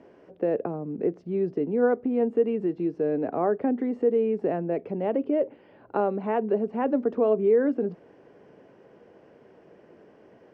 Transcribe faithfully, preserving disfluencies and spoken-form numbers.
that um, it's used in European cities, it's used in our country cities, and that Connecticut um, had has had them for twelve years, and it's